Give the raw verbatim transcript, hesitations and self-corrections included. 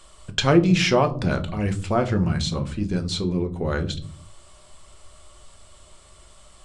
A tidy shot that, I flatter myself, he then soliloquized.